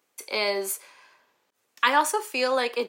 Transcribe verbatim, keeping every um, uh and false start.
is I also feel like it